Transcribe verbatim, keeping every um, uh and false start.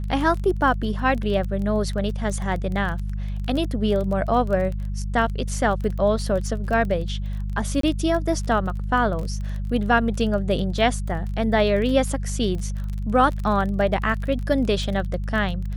A healthy puppy hardly ever knows when it has had enough, and it will, moreover, stuff itself with all sorts of garbage. Acidity of the stomach follows, with vomiting of the ingesta, and diarrhea succeeds, brought on by the acrid condition of the chyme.